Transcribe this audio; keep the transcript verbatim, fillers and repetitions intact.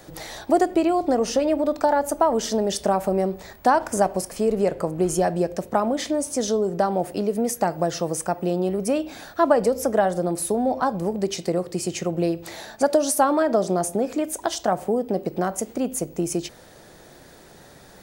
В этот период нарушения будут караться повышенными штрафами. Так, запуск фейерверков вблизи объектов промышленности, жилых домов или в местах большого скопления людей обойдется гражданам в сумму от двух до четырёх тысяч рублей. За то же самое должностных лиц отштрафуют на пятнадцать-тридцать тысяч.